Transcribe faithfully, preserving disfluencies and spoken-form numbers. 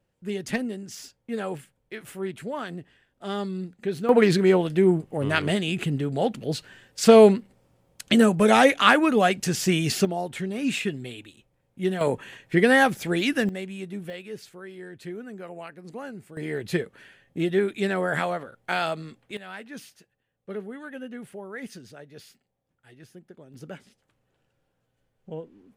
the attendance, you know, f- for each one, um, because nobody's going to be able to do, or mm. not many can do multiples. So, you know, but I, I would like to see some alternation maybe. You know, if you're going to have three, then maybe you do Vegas for a year or two and then go to Watkins Glen for a year or two. You do, you know, or however. Um, you know, I just, but if we were going to do four races, I just, I just think the Glen's the best. Well,